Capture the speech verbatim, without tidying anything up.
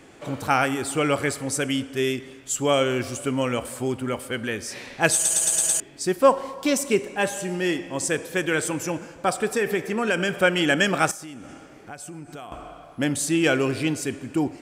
contrarier soit leur responsabilité, soit justement leur faute ou leur faiblesse. C'est fort. Qu'est-ce qui est assumé en cette fête de l'Assomption? Parce que c'est effectivement la même famille, la même racine, Assumpta, même si à l'origine c'est plutôt